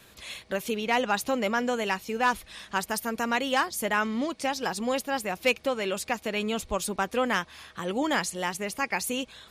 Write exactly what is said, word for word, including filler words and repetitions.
recibirá el bastón de mando de la ciudad. Hasta Santa María serán muchas las muestras de afecto de los cacereños por su patrona. Algunas las destaca así